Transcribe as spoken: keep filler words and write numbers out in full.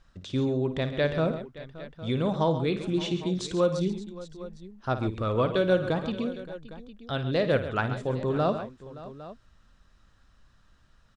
Did you tempt at her? You know how gratefully she feels towards you? Have you perverted her gratitude and led her blindfold to love?